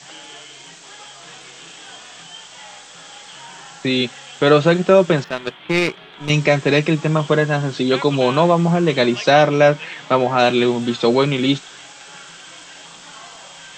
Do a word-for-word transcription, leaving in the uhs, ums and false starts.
Sí, pero ¿sabes qué estaba pensando? Es que me encantaría que el tema fuera tan sencillo como no vamos a legalizarlas, vamos a darle un visto bueno y listo.